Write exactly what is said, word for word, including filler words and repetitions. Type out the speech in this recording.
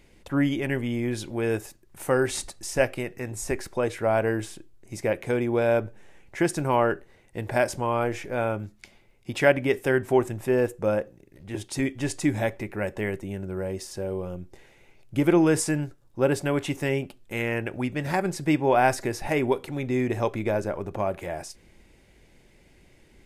three interviews with first, second, and sixth place riders. He's got Cody Webb, Tristan Hart, and Pat Smaj. Um, he tried to get third, fourth, and fifth, but just too just too hectic right there at the end of the race. So um, give it a listen. Let us know what you think. And we've been having some people ask us, hey, what can we do to help you guys out with the podcast?